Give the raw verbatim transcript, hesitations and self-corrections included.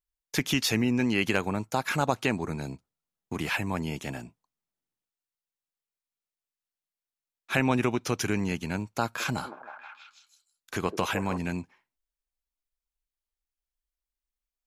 특히 재미있는 얘기라고는 딱 하나밖에 모르는 우리 할머니에게는. 할머니로부터 들은 얘기는 딱 하나. 그것도 할머니는